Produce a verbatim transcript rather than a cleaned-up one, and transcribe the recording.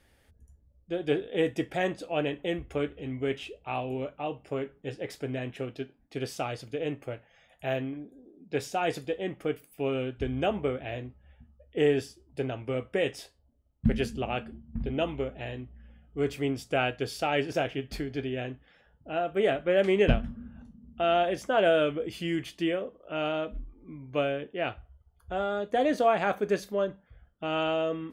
the, the it depends on an input in which our output is exponential to, to the size of the input. And the size of the input for the number n is the number of bits, which is log the number n, which means that the size is actually two to the n. Uh, but yeah, but I mean, you know, uh, it's not a huge deal. Uh, but yeah, uh, that is all I have for this one. Um,